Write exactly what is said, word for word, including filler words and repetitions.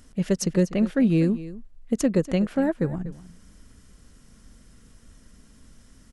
If it's a good thing for you, it's a good thing for everyone.